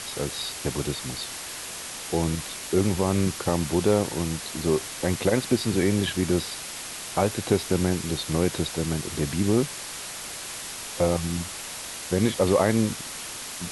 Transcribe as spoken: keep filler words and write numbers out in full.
als der Buddhismus. Und irgendwann kam Buddha und so ein kleines bisschen so ähnlich wie das Alte Testament und das Neue Testament in der Bibel. Ähm, wenn ich, also ein